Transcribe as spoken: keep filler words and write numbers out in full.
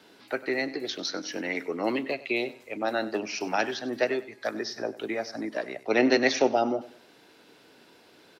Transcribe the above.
pertinentes, que son sanciones económicas que emanan de un sumario sanitario que establece la autoridad sanitaria. Por ende, en eso vamos